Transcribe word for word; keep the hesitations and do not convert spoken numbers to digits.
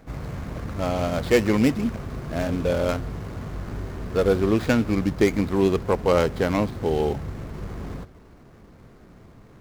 uh, scheduled meeting, and uh, the resolutions will be taken through the proper channels for